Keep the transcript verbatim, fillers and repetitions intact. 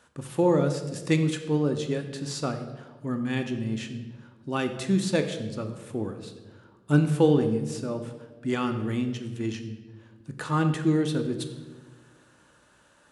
Before us, distinguishable as yet to sight or imagination, lie two sections of a forest, unfolding itself beyond range of vision. The contours of its